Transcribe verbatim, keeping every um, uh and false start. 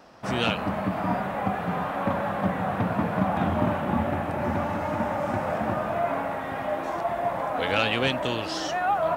Zidane. Juega la Juventus.